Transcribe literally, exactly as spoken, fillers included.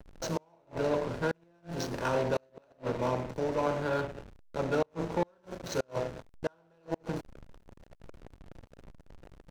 umbilical hernia, just an outie belly button. My mom pulled on her umbilical cord, so not a medical concern.